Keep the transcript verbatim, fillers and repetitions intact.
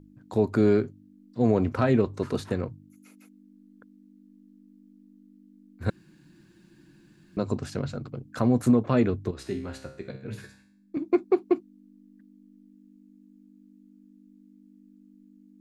航空、主にパイロットとしてのなことしてましたとか、貨物のパイロットをしていましたって書いてある。